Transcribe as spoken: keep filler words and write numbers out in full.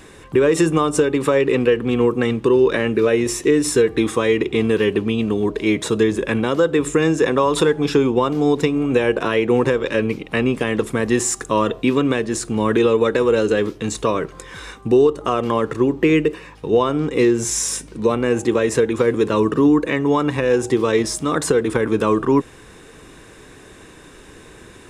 Device is not certified in Redmi Note nine Pro and device is certified in Redmi Note eight. So there's another difference. And also let me show you one more thing, that I don't have any, any kind of Magisk or even Magisk module or whatever else I've installed. Both are not rooted. One is one has device certified without root and one has device not certified without root.